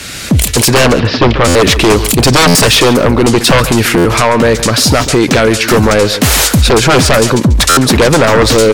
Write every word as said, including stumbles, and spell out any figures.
and today I'm at the Synthron H Q. In today's session I'm going to be talking you through how I make my snappy garage drum layers. So it's really starting to come together now as a